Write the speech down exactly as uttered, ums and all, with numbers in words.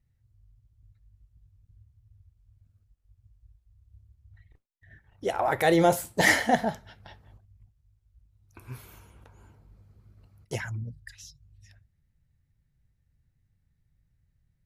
いや、わかります。いや、難しい。